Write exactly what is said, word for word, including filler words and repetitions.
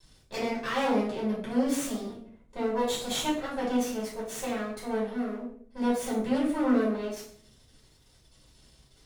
In an island in the blue sea, through which the ship of Odysseus would sail toward home, lived some beautiful mermaids